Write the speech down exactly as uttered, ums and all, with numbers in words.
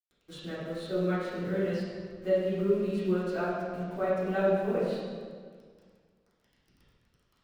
Snap was so much in earnest that he blew these words out in quite a loud voice.